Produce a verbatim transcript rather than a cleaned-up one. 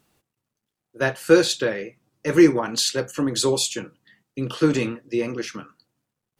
That first day, everyone slept from exhaustion, including the Englishman.